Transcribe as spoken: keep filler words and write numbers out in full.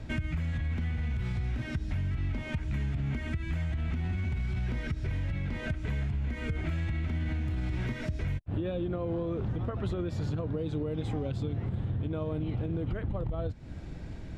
Yeah, you know, well, the purpose of this is to help raise awareness for wrestling, you know, and, and the great part about it is